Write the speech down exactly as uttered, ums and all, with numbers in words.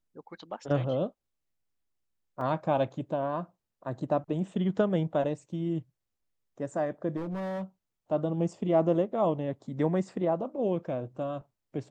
Eu curto bastante. Aham. Ah, cara, aqui tá, aqui tá bem frio também. Parece que, que essa época deu uma, tá dando uma esfriada legal, né? Aqui deu uma esfriada boa, cara. Tá, o